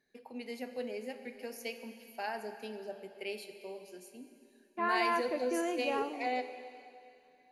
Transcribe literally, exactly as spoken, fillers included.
E comida japonesa, porque eu sei como que faz, eu tenho os apetrecho todos, assim, mas eu Caraca, tô que sem legal. é